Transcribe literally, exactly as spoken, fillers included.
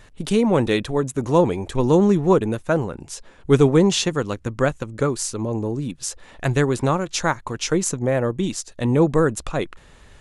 He came one day towards the gloaming to a lonely wood in the fenlands, where the wind shivered like the breath of ghosts among the leaves, and there was not a track or trace of man or beast, and no birds piped.